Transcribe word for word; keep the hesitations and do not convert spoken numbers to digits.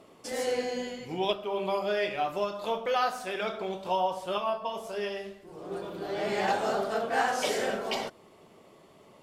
Vous retournerez à votre place et le contrat sera passé. Vous retournerez à votre place et le contrat